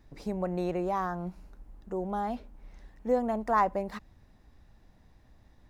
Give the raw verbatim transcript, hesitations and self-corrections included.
พิมพ์วันนี้หรือยังรู้ไหมเรื่องนั้นกลายเป็น